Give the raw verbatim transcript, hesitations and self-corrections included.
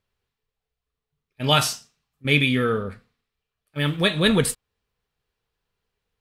Unless maybe you're... I mean, when, when would...